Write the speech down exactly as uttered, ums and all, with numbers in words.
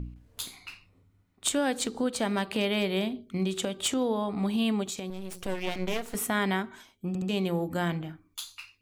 Chuo Kikuu cha Makerere ndicho chuo muhimu chenye historia ndefu sana nchini Uganda.